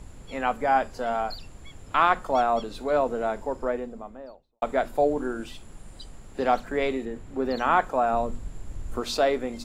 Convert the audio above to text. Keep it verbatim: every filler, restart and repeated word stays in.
And I've got uh, iCloud as well that I incorporate into my mail. I've got folders that I've created within iCloud for saving